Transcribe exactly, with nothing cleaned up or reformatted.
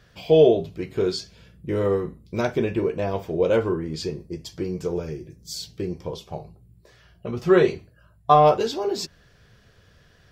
hold because you're not going to do it now for whatever reason. It's being delayed. It's being postponed. Number three, uh, this one is